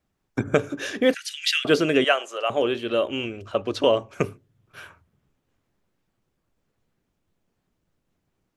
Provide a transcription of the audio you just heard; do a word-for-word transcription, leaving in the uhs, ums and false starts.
因为他从小就是那个样子，然后我就觉得嗯很不错。